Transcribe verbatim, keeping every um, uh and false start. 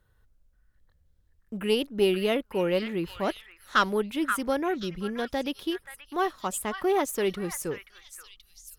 Great Barrier Corel ৰীফত সামুদ্ৰিক জীৱনৰ বিভিন্নতা দেখি মই সঁচাকৈয়ে আচৰিত হৈছোঁ।